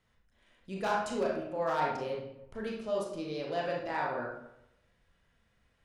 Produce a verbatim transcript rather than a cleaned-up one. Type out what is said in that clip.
You got to it before I did, pretty close to the eleventh hour.